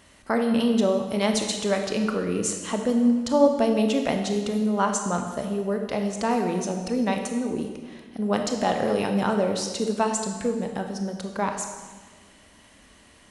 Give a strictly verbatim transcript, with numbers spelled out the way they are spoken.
Guardian Angel, in answer to direct inquiries, had been told by Major Benji during the last month that he worked at his diaries on three nights in the week and went to bed early on the others, to the vast improvement of his mental grasp.